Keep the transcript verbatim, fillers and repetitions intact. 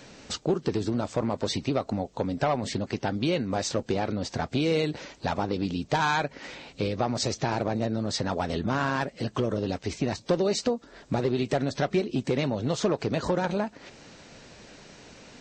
curte desde una forma positiva, como comentábamos, sino que también va a estropear nuestra piel, la va a debilitar, eh, vamos a estar bañándonos en agua del mar, el cloro de las piscinas, todo esto va a debilitar nuestra piel y tenemos no solo que mejorarla,